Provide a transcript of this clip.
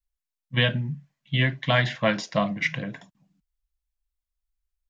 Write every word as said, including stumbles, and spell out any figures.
werden hier gleichfalls dargestellt.